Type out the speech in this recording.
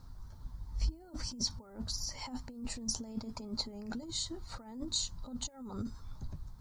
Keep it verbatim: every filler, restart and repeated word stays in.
Few of his works have been translated into English, French, or German.